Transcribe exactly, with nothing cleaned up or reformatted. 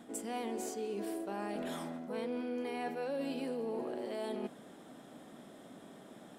intensified whenever you end.